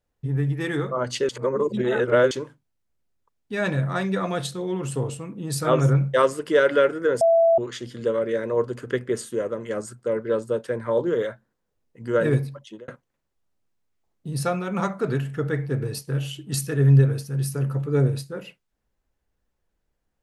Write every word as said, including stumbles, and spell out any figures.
de gideriyor. Bahçe sulama ve için. Yani hangi amaçla olursa olsun Yaz, insanların yazlık yerlerde de mesela bu şekilde var. Yani orada köpek besliyor adam. Yazlıklar biraz daha tenha oluyor ya. Güvenlik evet amacıyla. insanların hakkıdır. Köpek de besler, ister evinde besler, ister kapıda besler.